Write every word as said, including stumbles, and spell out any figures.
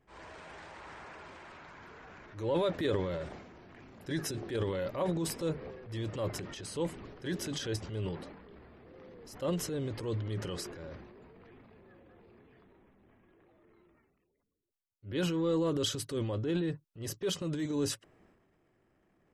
Глава первая. тридцать первое августа, девятнадцать часов тридцать шесть минут. Станция метро Дмитровская. Бежевая «Лада» шестой модели неспешно двигалась в